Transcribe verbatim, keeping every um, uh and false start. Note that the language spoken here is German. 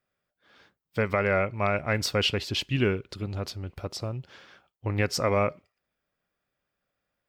weil, weil er mal ein, zwei schlechte Spiele drin hatte mit Patzern und jetzt aber